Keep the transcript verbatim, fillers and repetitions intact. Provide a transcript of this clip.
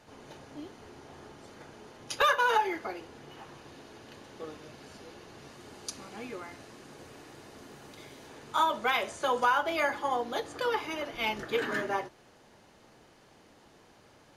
Hmm? You're funny. Oh, no, you are. All right, so while they are home, let's go ahead and get rid of that